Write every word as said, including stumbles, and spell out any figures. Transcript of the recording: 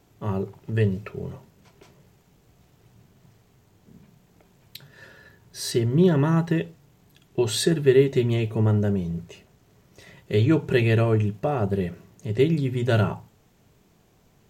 al ventuno. Se mi amate, osserverete i miei comandamenti, e io pregherò il Padre, ed egli vi darà